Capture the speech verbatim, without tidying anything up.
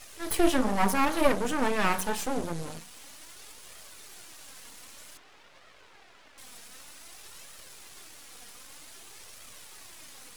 那确实很划算，而且也不是很远啊，才十五分钟。